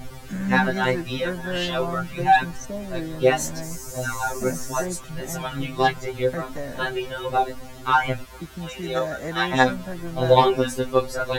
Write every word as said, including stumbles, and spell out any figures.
have an idea for a show, or if you have a guest uh, request that someone you'd like to hear from, let me know about it. I am completely open. I have a long list of books I'd like